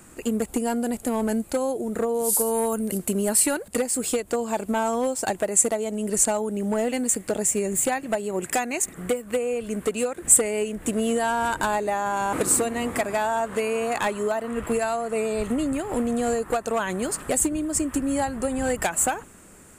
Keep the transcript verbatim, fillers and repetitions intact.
investigando en este momento un robo con intimidación. Tres sujetos armados al parecer habían ingresado a un inmueble en el sector residencial Valle Volcanes. Desde el interior se intimida a la persona encargada de ayudar en el cuidado del niño, un niño de cuatro años, y asimismo se intimida al dueño de casa.